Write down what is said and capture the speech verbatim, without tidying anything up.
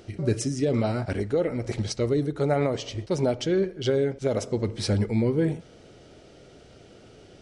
Decyzja ma rygor natychmiastowej wykonalności. To znaczy, że zaraz po podpisaniu umowy